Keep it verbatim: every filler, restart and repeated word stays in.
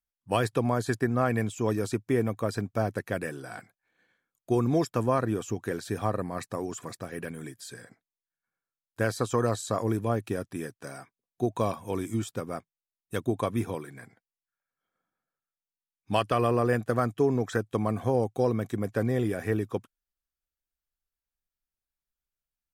Vaistomaisesti nainen suojasi pienokaisen päätä kädellään, kun musta varjo sukelsi harmaasta usvasta heidän ylitseen. Tässä sodassa oli vaikea tietää, kuka oli ystävä ja kuka vihollinen. Matalalla lentävän tunnuksettoman H kolmekymmentäneljä helikopterin